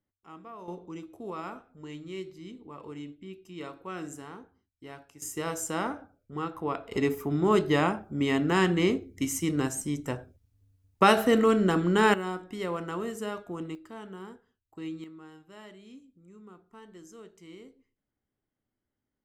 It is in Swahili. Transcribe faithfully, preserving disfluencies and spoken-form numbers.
ambao ulikuwa mwenyeji wa Olimpiki ya kwanza ya kisiasa mwaka wa elfu moja mia nane tisini na sita. Parthenon na mnara pia wanaweza kuonekana kwenye mandhari nyuma pande zote